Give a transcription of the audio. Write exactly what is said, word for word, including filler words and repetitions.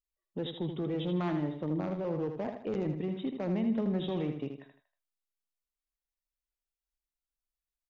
Les cultures humanes del nord d'Europa eren principalment del Mesolític.